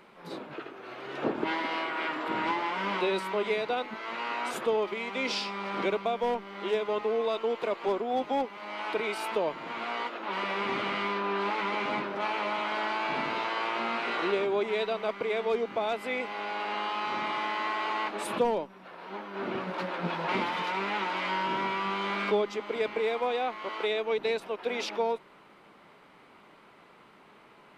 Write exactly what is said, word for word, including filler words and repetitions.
Desno jedan, sto vidiš, grbavo, lijevo nula, nutra po rubu, tristo. Lijevo jedan na prijevoju, pazi, sto. Koči prije prijevoja, prijevoj desno tri škol.